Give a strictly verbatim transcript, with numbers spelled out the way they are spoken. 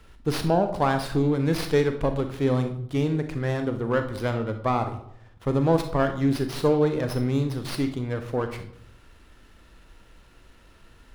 The small class who, in this state of public feeling, gain the command of the representative body, for the most part use it solely as a means of seeking their fortune.